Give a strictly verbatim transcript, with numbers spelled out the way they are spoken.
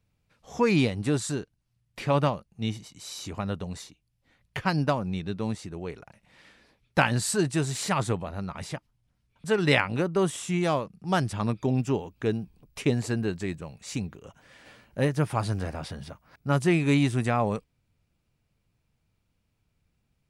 慧眼就是挑到你喜欢的东西，看到你的东西的未来。胆识就是下手把它拿下。这两个都需要漫长的工作跟天生的这种性格。哎，这发生在他身上。那这个艺术家，我